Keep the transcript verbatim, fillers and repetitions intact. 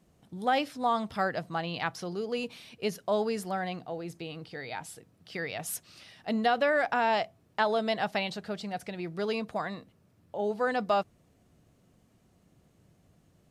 lifelong part of money, absolutely, is always learning, always being curious. Curious. Another uh, element of financial coaching that's going to be really important over and above